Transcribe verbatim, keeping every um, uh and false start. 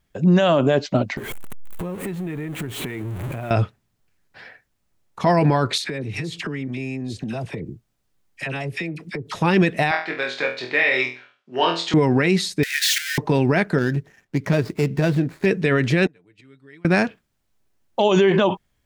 No, that's not true. Well, isn't it interesting? Uh, Karl Marx said history means nothing. And I think the climate activist of today wants to erase the historical record because it doesn't fit their agenda. Would you agree with that? Oh, there's no